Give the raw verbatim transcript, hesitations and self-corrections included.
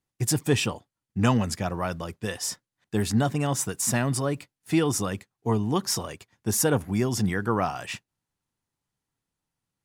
It's official. No one's got a ride like this. There's nothing else that sounds like, feels like, or looks like the set of wheels in your garage.